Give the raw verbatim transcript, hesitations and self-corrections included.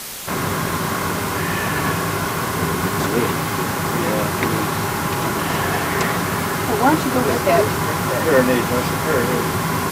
Why don't you go get that? Here it is. Here it is.